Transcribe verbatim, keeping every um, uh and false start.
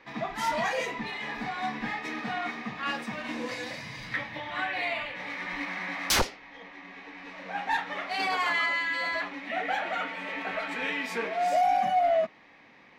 I'm trying. That's funny. Good morning. Yeah. Jesus.